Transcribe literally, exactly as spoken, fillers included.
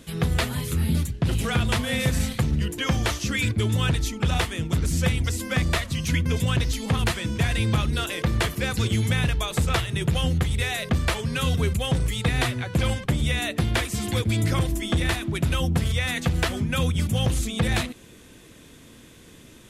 The problem is, you dudes treat the one that you loving with the same respect that you treat the one that you humping. That ain't about nothing. If ever you mad about something, it won't be that. Oh no, it won't be that. I don't be at places where we comfy at with no biatch. Oh no, you won't see that.